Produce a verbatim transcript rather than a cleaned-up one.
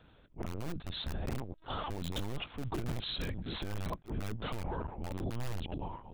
I meant to say, how was not for goodness sake sat up in my car while the alarms blow.